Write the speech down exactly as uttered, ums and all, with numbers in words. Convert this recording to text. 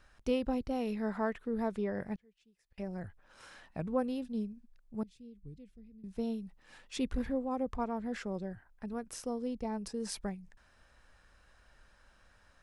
Day by day her heart grew heavier and her cheeks paler, and one evening, when she had waited for him in vain, she put her water pot on her shoulder and went slowly down to the spring.